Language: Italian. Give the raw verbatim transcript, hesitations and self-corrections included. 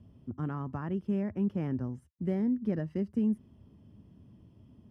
on all body care and candles. Then get a fifteen